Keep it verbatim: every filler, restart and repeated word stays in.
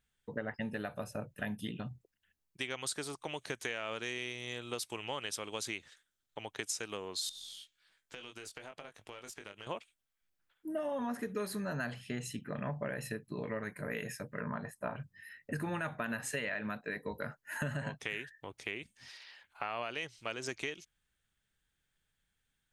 porque la gente la pasa tranquilo. Digamos que eso es como que te abre los pulmones o algo así, como que se los, te los despeja para que puedas respirar mejor. No, más que todo es un analgésico, ¿no? Para ese tu dolor de cabeza, para el malestar. Es como una panacea el mate de coca. Ok, ok. Ah, vale, vale, Ezequiel.